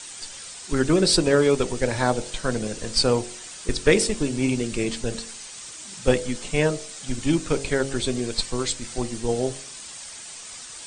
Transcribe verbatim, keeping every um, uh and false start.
We were doing a scenario that we're going to have at the tournament, and so it's basically meeting engagement, but you can you do put characters in units first before you roll.